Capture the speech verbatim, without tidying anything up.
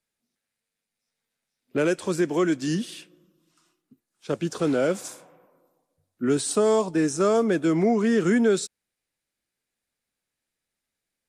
La lettre aux Hébreux le dit, chapitre neuf, « Le sort des hommes est de mourir une seule